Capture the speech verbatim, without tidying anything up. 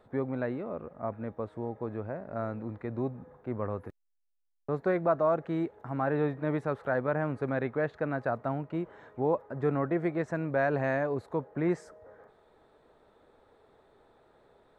उपयोग में लाइए और अपने पशुओं को जो है उनके दूध की बढ़ोतरी। दोस्तों एक बात और कि हमारे जो जितने भी सब्सक्राइबर हैं उनसे मैं रिक्वेस्ट करना चाहता हूं कि वो जो नोटिफिकेशन बेल है उसको प्लीज़